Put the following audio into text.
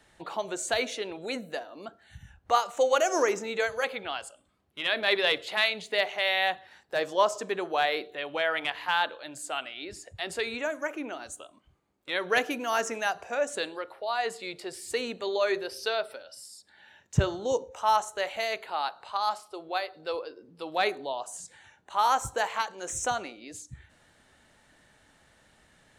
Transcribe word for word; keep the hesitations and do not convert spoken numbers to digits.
conversation with them, but for whatever reason you don't recognize them. You know, maybe they've changed their hair, they've lost a bit of weight, they're wearing a hat and sunnies, and so you don't recognize them. You know, recognizing that person requires you to see below the surface, to look past the haircut, past the weight, the, the weight loss, past the hat and the sunnies,